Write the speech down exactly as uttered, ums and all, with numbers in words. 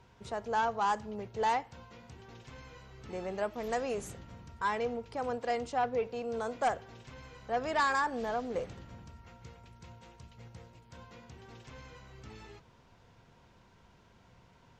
देशातला वाद मिटलाय. देवेंद्र फडणवीस आणि मुख्यमंत्र्यांच्या भेटीनंतर रवी राणा नरमले.